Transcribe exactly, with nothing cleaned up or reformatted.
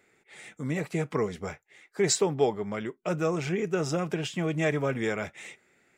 У меня к тебе просьба. Христом Богом молю, одолжи до завтрашнего дня револьвера.